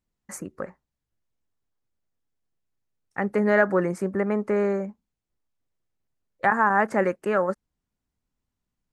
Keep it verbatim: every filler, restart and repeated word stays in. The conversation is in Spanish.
Así pues. Antes no era bullying, simplemente, ajá, chalequeo.